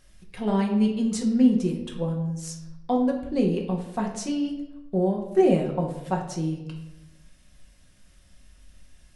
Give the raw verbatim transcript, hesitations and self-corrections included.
Decline the intermediate ones on the plea of fatigue or fear of fatigue.